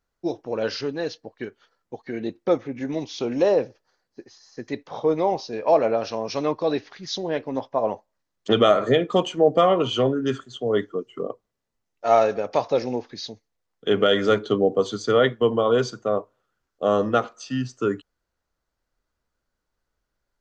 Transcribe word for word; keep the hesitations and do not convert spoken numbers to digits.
pour, pour la jeunesse, pour que, pour que les peuples du monde se lèvent. C'est- C'était prenant, c'est, oh là là, j'en, j'en ai encore des frissons rien qu'en en reparlant. Eh ben, rien que quand tu m'en parles, j'en ai des frissons avec toi, tu vois. Ah, eh bien, partageons nos frissons. Eh ben, exactement. Parce que c'est vrai que Bob Marley, c'est un, un artiste